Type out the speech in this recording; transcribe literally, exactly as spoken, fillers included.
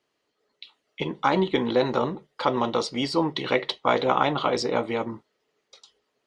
In einigen Ländern kann man das Visum direkt bei der Einreise erwerben.